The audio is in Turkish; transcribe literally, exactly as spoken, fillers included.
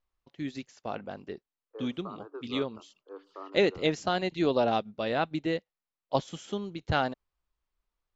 altı yüz X var bende. Duydun mu? Efsanedir Biliyor zaten. musun? Efsanedir Evet, evet. efsane diyorlar abi bayağı. Bir de Asus'un bir tane